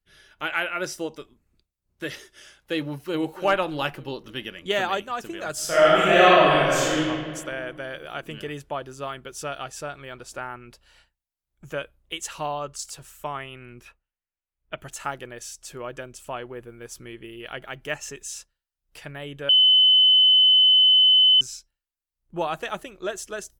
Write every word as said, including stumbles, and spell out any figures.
I, I just thought that they they were they were quite unlikable at the beginning. Yeah, me, I, I think that's certainly they're, they're, I think yeah. it is by design, but I certainly understand that it's hard to find a protagonist to identify with in this movie. I, I guess it's Kaneda. Well, I think I think let's let's